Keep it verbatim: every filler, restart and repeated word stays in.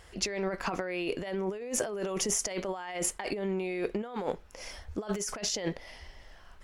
during recovery, then lose a little to stabilize at your new normal? Love this question.